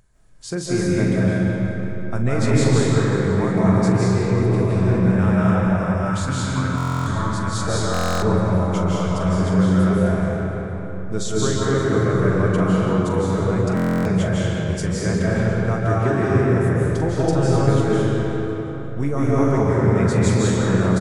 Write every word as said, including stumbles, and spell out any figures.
Says the inventor. A nasal spray for one line is capable of killing ninety-nine percent of slight or the spray could work very much on the world's COVID nineteen infection. Its inventor, Doctor Gary Layfield, told the Times of Israel, "We are hoping that the nasal spray